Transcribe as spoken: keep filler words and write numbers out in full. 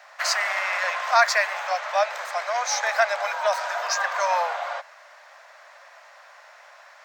Άξια είναι το να του βάλουν προφανώς. Είχαν πολύ πιο αθλητικούς και πιο